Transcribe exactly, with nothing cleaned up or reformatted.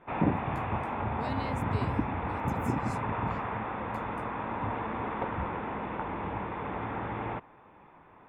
Wenesde etiti izu ụka.